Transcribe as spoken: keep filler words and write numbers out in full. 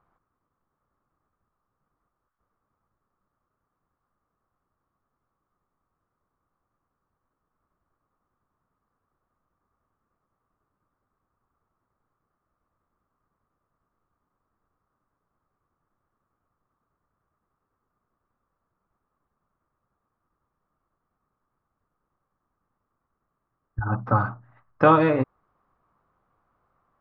Ah, tá. Então, é,